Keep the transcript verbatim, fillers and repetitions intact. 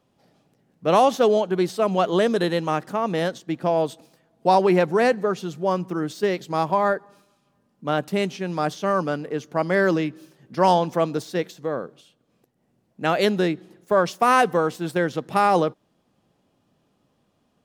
But I also want to be somewhat limited in my comments because while we have read verses one through six, my heart, my attention, my sermon is primarily drawn from the sixth verse. Now, in the first five verses, there's a pile of